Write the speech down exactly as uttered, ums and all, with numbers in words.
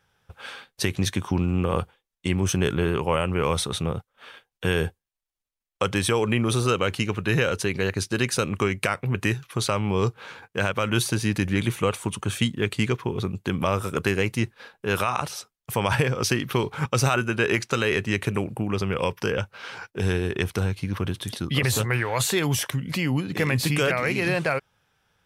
tekniske kunden og emotionelle røren ved os og sådan noget. Øh, og det er sjovt, lige nu så sidder jeg bare og kigger på det her og tænker, jeg kan slet ikke sådan gå i gang med det på samme måde. Jeg har bare lyst til at sige, at det er et virkelig flot fotografi, jeg kigger på. Sådan, det, er meget, det er rigtig øh, rart for mig at se på. Og så har det det der ekstra lag af de her kanonkugler, som jeg opdager, øh, efter at have kigget på det et stykke tid. Jamen, så, som jo også ser uskyldige ud, kan man sige. Det der er jo ikke det, der